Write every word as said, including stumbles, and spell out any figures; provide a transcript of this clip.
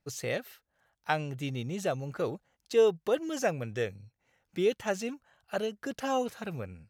Chef, आं दिनैनि जामुंखौ जोबोद मोजां मोनदों। बेयो थाजिम आरो गोथावथारमोन।